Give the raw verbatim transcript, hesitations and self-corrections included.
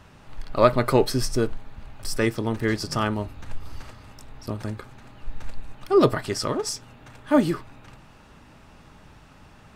I like my corpses to stay for long periods of time or something. Hello, Brachiosaurus. How are you?